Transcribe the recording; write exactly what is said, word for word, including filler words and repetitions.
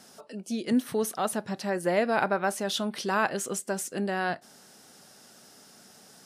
die Infos aus der Partei selber, aber was ja schon klar ist, ist, dass in der